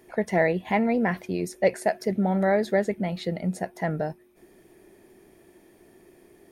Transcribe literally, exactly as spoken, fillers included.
Secretary Henry Matthews accepted Monroe's resignation in September.